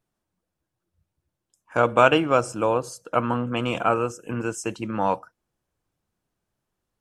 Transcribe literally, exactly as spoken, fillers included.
Her body was lost among many others in the city morgue.